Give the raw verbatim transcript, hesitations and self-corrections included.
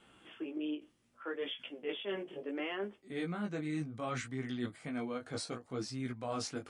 if we meet Kurdish conditions and demands. ئێمە دەبێت باش بیرلێ بکەنەوە کە سەرۆکوەزیر باس لە